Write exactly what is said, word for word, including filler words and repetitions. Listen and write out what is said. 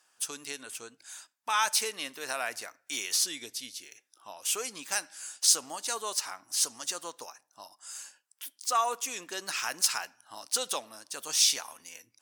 春天的春，八千年对他来讲也是一个季节。哦、所以你看什么叫做长，什么叫做短。哦、昭峻跟寒蝉、哦、这种呢叫做小年，